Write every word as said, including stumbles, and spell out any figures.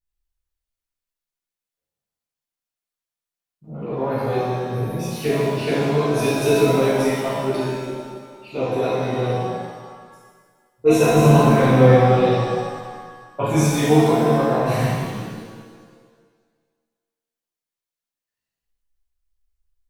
Aber ich meine, ich kenne ich kenne nur Se Seto, der neue Musik machen wollte. Ich glaube, der hat wieder ist ja einfach noch keine neue, weil auf dieses Niveau kommt man gar nicht.